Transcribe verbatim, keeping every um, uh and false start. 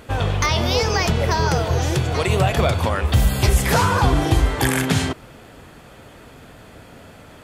I really like corn. What do you like about corn? It's cold.